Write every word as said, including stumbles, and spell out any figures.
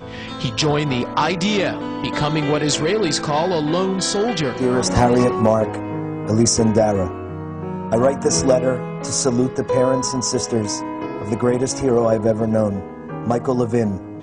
He joined the I D F, becoming what Israelis call a lone soldier. Dearest Harriet, Mark, Elisa and Dara, I write this letter to salute the parents and sisters of the greatest hero I've ever known, Michael Levin.